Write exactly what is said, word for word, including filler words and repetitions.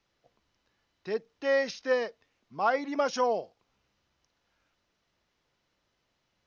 徹底してまいりましょう。